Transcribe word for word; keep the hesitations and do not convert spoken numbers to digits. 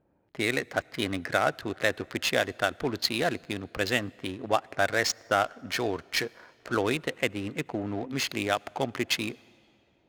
Tieli tattieni grad u tliet uffiċjali tal-Pulizija li kienu preżenti waqt l-arrest ta' George Floyd qegħdin ikunu mixlija b'kompliċi